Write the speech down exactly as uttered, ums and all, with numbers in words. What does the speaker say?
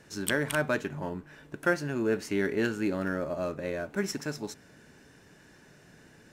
This is a very high budget home. The person who lives here is the owner of a uh, pretty successful